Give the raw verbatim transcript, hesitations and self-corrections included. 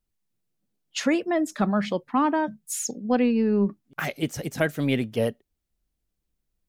treatments, commercial products? What are you? I, it's it's hard for me to get